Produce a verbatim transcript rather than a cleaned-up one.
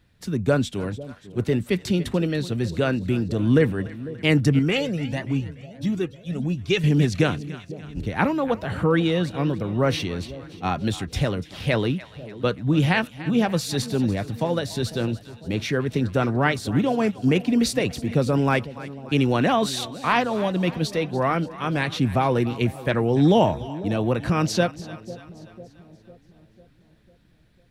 to the gun stores within fifteen, twenty minutes of his gun being delivered and demanding that we do the, you know, we give him his gun. Okay, I don't know what the hurry is. I don't know what the rush is, uh, Mister Taylor Kelly, but we have we have a system. We have to follow that system, make sure everything's done right, so we don't make any mistakes, because unlike anyone else, I don't want to make a mistake where I'm I'm actually violating a federal law. You know what a concept?